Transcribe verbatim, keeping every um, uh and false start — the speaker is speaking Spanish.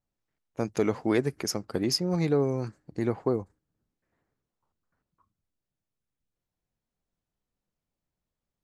Tanto los juguetes que son carísimos y los, y los juegos.